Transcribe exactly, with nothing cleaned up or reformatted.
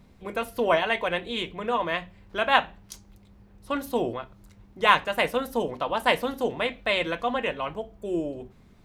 มึงจะสวยอะไรกว่านั้นอีกมึงนึกออกไหมแล้วแบบส้นสูงอะอยากจะใส่ส้นสูงแต่ว่าใส่ส้นสูงไม่เป็นแล้วก็มาเดือดร้อนพวกกู